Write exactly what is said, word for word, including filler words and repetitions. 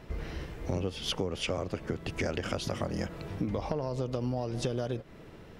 Onu da skora çağırdık, götürdük, gəldik xəstəxanaya. Hal-hazırda müalicələri